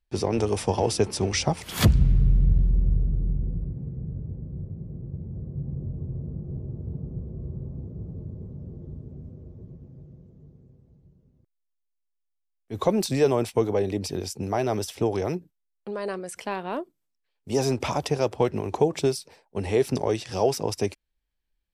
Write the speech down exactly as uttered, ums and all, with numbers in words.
besondere Voraussetzungen schafft. Willkommen zu dieser neuen Folge bei den Lebensältesten. Mein Name ist Florian. Und mein Name ist Clara. Wir sind Paartherapeuten und Coaches und helfen euch raus aus der